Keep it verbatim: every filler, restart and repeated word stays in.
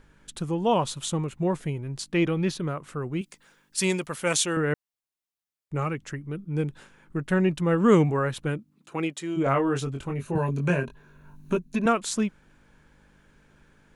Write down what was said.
to the loss of so much morphine and stayed on this amount for a week, seeing the professor every hypnotic treatment, and then returning to my room where I spent twenty-two hours of the twenty-four on the bed, but did not sleep.